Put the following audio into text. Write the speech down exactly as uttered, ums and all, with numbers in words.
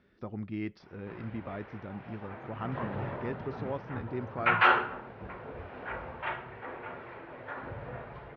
darum geht, inwieweit sie dann ihre vorhandenen Geldressourcen in dem Fall